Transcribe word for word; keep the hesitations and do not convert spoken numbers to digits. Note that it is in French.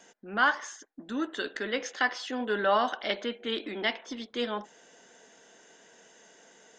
Marx doute que l'extraction de l'or ait été une activité rentable.